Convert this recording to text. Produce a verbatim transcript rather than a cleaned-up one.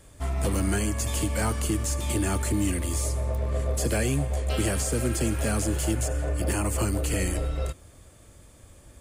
They were made to keep our kids in our communities. Today, we have seventeen thousand kids in out-of-home care.